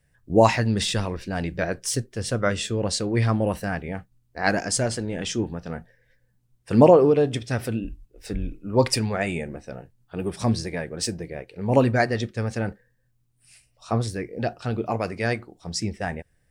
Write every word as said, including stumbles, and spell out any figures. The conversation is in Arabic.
واحد من الشهر الفلاني بعد ستة سبعة شهور أسويها مرة ثانية على أساس أني أشوف مثلا في المرة الأولى جبتها في ال... في الوقت المعين مثلا خلينا نقول في خمس دقائق ولا ست دقائق، المرة اللي بعدها جبتها مثلا خمس دقائق لا خلينا نقول أربع دقائق وخمسين ثانية.